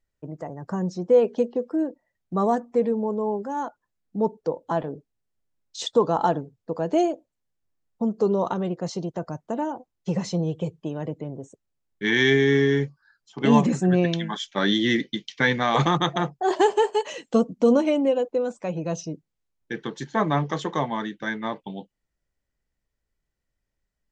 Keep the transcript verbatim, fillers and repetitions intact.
みたいな感じで、結局、回ってるものがもっとある。首都があるとかで、本当のアメリカ知りたかったら、東に行けって言われてるんです。ええー、それは初めて聞きました。いいですね。行きたいな。ど、どの辺狙ってますか、東。えっと、実は何箇所か回りたいなと思って、